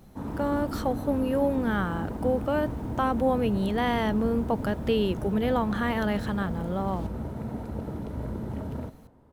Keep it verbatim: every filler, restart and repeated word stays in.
ก็เขาคงยุ่งอะกูก็ตาบวมอย่างนี้แหละมึงปกติกูไม่ได้ร้องไห้อะไรขนาดนั้นหรอก